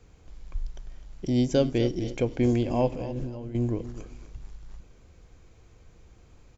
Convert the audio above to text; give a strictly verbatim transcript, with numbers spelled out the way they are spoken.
Elizabeth IS dropping Me off At Lornie Road